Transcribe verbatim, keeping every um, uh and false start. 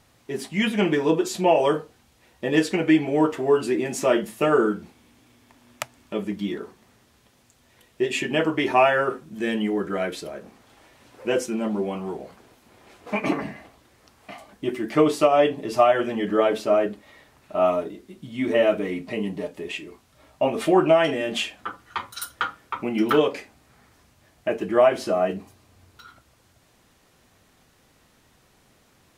It's usually going to be a little bit smaller, and it's going to be more towards the inside third of the gear. It should never be higher than your drive side. That's the number one rule. If your coast side is higher than your drive side, uh, you have a pinion depth issue. On the Ford nine inch, when you look at the drive side,